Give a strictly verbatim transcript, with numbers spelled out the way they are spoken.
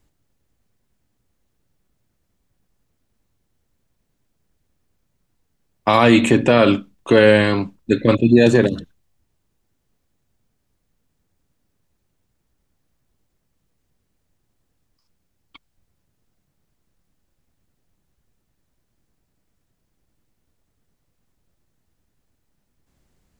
Ay, ¿qué tal? ¿Qué- ¿De cuántos días eran?